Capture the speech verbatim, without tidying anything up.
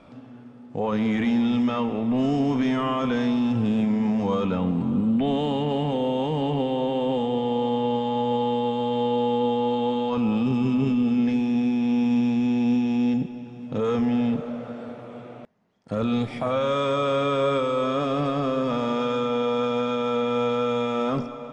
غير المغضوب عليهم ولا الضالين آمين. الحاقة